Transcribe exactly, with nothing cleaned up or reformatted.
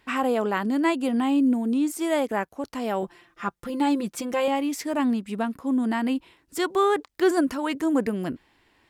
भारायाव लानो नागिरनाय न'नि जिरायग्रा खथायाव हाबफैनाय मिथिंगायारि सोरांनि बिबांखौ नुनानै जोबोद गोजोनथावै गोमोदोंमोन।